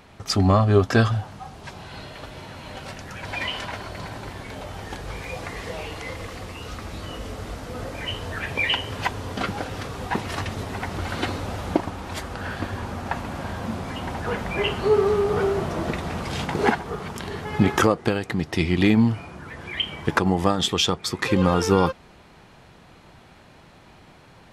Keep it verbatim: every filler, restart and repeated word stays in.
עצומה ביותר. נקרא פרק מתהילים, וכמובן שלושה פסוקים מהזוהר.